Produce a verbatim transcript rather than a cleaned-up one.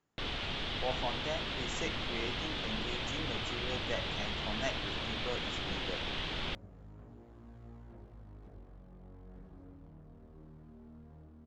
For Fontaine, he said creating engaging material that can connect with people is needed.